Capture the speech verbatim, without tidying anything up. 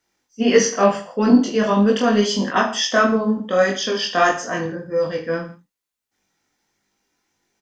Sie ist aufgrund ihrer mütterlichen Abstammung deutsche Staatsangehörige.